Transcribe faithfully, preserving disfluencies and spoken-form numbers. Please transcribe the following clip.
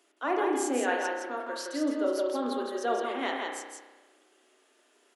I don't say Isaac Cropper steals those plums with his own hands.